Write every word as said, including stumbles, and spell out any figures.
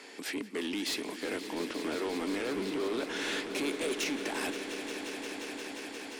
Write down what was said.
un film bellissimo che racconta una Roma meravigliosa, che è citato